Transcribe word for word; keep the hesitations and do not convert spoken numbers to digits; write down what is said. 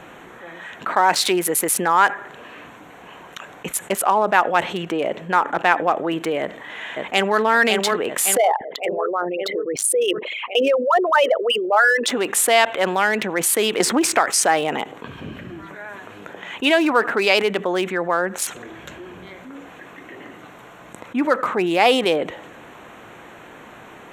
Christ Jesus. It's not, it's it's all about what he did, not about what we did. And we're learning and we're, to accept, and, and we're learning to receive. And you know, one way that we learn to accept and learn to receive is we start saying it. You know, you were created to believe your words. You were created